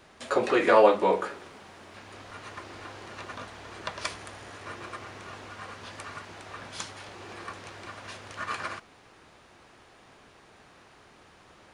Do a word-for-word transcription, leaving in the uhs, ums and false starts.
complete your logbook.